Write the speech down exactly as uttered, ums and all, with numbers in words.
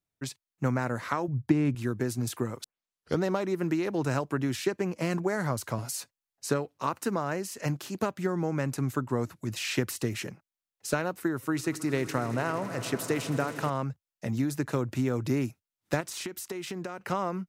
no matter how big your business grows. And they might even be able to help reduce shipping and warehouse costs. So optimize and keep up your momentum for growth with ShipStation. Sign up for your free sixty-day trial now at ship station dot com and use the code P O D. That's ship station dot com,